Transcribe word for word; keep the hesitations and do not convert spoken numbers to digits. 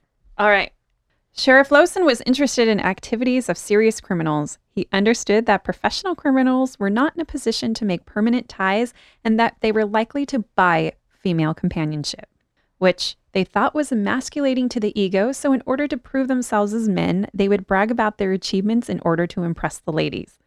All right. Sheriff Lowson was interested in activities of serious criminals. He understood that professional criminals were not in a position to make permanent ties and that they were likely to buy female companionship, which they thought was emasculating to the ego. So in order to prove themselves as men, they would brag about their achievements in order to impress the ladies.